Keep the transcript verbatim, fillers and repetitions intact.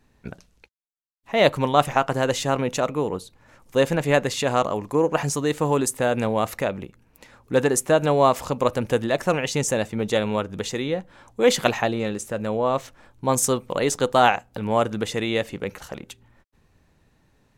حياكم الله في حلقة هذا الشهر من اتش ار جوروز. ضيفنا في هذا الشهر أو الجورو راح نستضيفه هو الأستاذ نواف كابلي. ولدى الأستاذ نواف خبرة تمتد لأكثر من عشرين سنة في مجال الموارد البشرية، ويشغل حاليا الأستاذ نواف منصب رئيس قطاع الموارد البشرية في بنك الخليج.